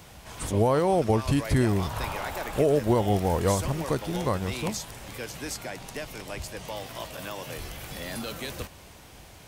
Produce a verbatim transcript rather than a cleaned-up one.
좋아요. 멀티 히트. 어, 어 뭐야 뭐야 뭐야. 야 삼 루까지 뛰는 거 아니었어?